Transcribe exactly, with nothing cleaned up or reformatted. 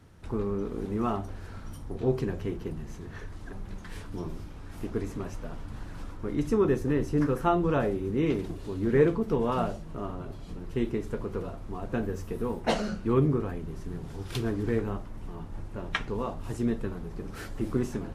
僕には大きな経験です。もうびっくりしました。いつもですね、震度さんぐらいに揺れることは経験したことがあったんですけど、よんぐらいですね、大きな揺れがあったことは初めてなんですけど、びっくりしてます。